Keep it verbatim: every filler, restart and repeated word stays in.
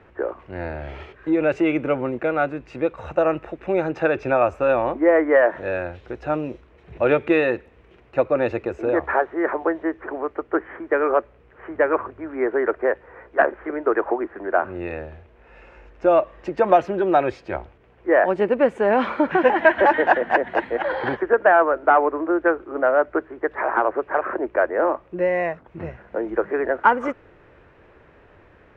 예. 이은하 씨 얘기 들어보니까 아주 집에 커다란 폭풍이 한 차례 지나갔어요. 예, 예. 예. 그 참 어렵게 겪어내셨겠어요. 이제 다시 한번 이제 지금부터 또 시작을 시작을 하기 위해서 이렇게 열심히 노력하고 있습니다. 예. 저 직접 말씀 좀 나누시죠. 예. 어제도 뵀어요. 그래서 나보다도 저 은하가 또 진짜 잘 알아서 잘 하니까요. 네. 네. 이렇게 그냥 아버지.